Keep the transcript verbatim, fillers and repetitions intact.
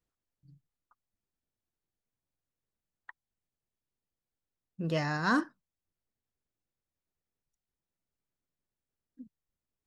Ya.